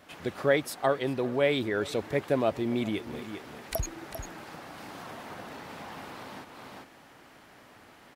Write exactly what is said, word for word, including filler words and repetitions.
The crates are in the way here, so pick them up immediately.